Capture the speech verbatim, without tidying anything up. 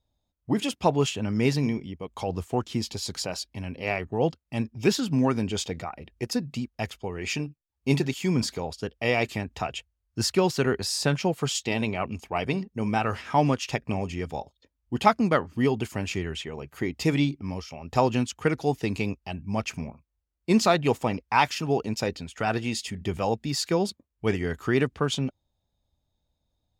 We've just published an amazing new ebook called The Four Keys to Success in an A I World, and this is more than just a guide. It's a deep exploration into the human skills that A I can't touch, the skills that are essential for standing out and thriving, no matter how much technology evolves. We're talking about real differentiators here, like creativity, emotional intelligence, critical thinking, and much more. Inside, you'll find actionable insights and strategies to develop these skills, whether you're a creative person,